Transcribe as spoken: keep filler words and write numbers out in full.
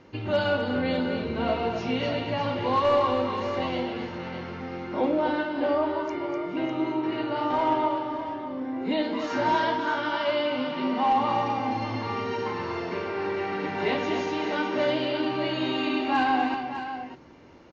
But really loves you in California sand. Oh, I know you belong inside my aching heart. Can't you see my pain, Levi?